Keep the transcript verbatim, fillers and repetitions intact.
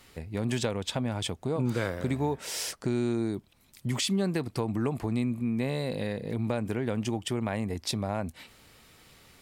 연주자로 참여하셨고요. 네. 그리고 그 육십 년대부터 물론 본인의 음반들을 연주곡집을 많이 냈지만